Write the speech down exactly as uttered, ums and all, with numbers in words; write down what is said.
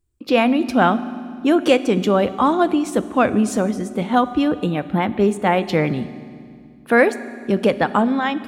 January twelfth, you'll get to enjoy all of these support resources to help you in your plant-based diet journey. First, you'll get the online